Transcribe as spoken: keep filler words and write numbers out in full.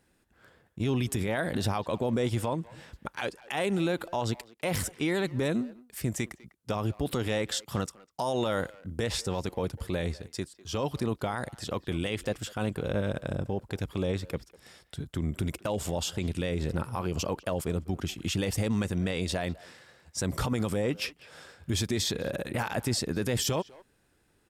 Heel literair, dus daar hou ik ook wel een beetje van. Maar uiteindelijk, als ik echt eerlijk ben, vind ik de Harry Potter-reeks gewoon het allerbeste wat ik ooit heb gelezen. Het zit zo goed in elkaar. Het is ook de leeftijd waarschijnlijk uh, waarop ik het heb gelezen. Ik heb het, to, toen, toen ik elf was, ging ik het lezen. Nou, Harry was ook elf in het boek, dus je, dus je leeft helemaal met hem mee in zijn, zijn coming of age. Dus het is, uh, ja, het is, het heeft zo